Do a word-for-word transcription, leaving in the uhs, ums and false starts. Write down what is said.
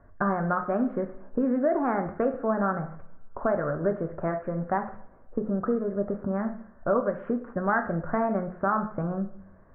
I am not anxious. He's a good hand, faithful and honest. Quite a religious character, in fact," he concluded with a sneer. "Overshoots the mark in praying and psalm singing.